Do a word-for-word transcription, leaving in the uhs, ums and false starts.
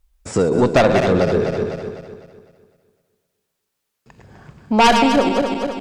உத்தரவிட்டுள்ளது. மத்திய